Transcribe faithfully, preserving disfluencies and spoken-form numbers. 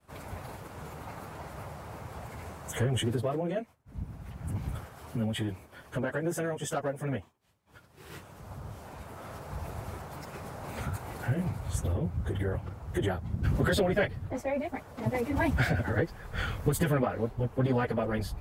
Okay, I want you to get this bottom one again. And then I want you to come back right into the center. I want you to stop right in front of me. Okay, slow. Good girl. Good job. Well, Kristen, what do you think? It's very different in a very good way. All right. What's different about it? What, what, what do you like about Rain's